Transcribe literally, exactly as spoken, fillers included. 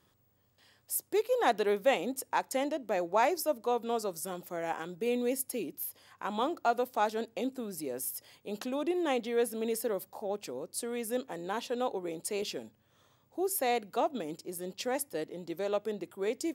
Speaking at the event, attended by wives of governors of Zamfara and Benue states, among other fashion enthusiasts, including Nigeria's Minister of Culture, Tourism and National Orientation, who said government is interested in developing the creative